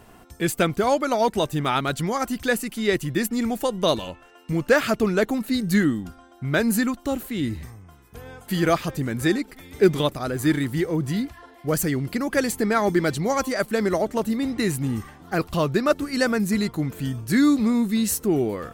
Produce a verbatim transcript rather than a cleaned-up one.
استمتعوا بالعطلة مع مجموعة كلاسيكيات ديزني المفضلة متاحة لكم في دو منزل الترفيه. في راحة منزلك اضغط على زر في أو دي وسيمكنك الاستماع بمجموعة أفلام العطلة من ديزني القادمة إلى منزلكم في دو موفي ستور.